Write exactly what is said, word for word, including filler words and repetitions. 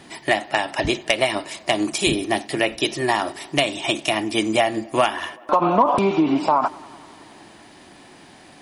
และป่าผลิตไปแล้วดังที่นักธุรกิจลาวได้ให้การยืนยันว่ากำหนดที่ดินซ้ำ